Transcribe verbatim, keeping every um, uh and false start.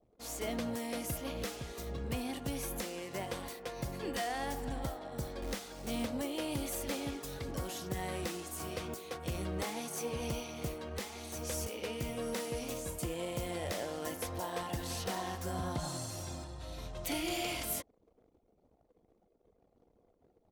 Все мысли, мир без тебя давно не мыслим. Нужно идти и найти силы сделать пару шагов. Ты